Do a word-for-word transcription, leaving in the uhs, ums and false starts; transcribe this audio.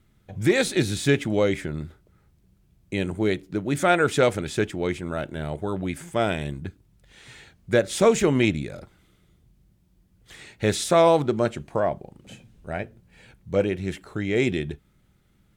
This is a situation in which that we find ourselves in a situation right now where we find that social media has solved a bunch of problems, right? But it has created